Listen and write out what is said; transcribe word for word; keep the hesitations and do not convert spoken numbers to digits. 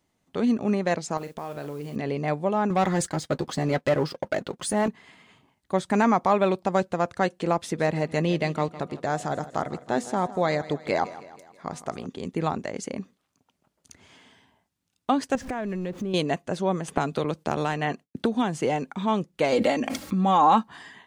universaalipalveluihin, eli neuvolaan, varhaiskasvatukseen ja perusopetukseen, koska nämä palvelut tavoittavat kaikki lapsiperheet ja niiden kautta pitää saada tarvittaessa apua ja tukea haastavinkiin tilanteisiin. Onko tässä käynyt nyt niin, että Suomesta on tullut tällainen tuhansien hankkeiden maa,